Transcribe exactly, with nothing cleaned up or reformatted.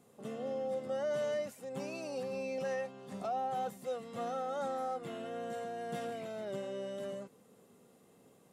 हूँ मैं इस नीले आसमां में।